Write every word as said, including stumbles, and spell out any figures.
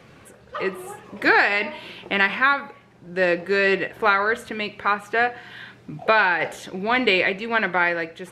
it's good, and I have the good flours to make pasta, but one day I do want to buy like just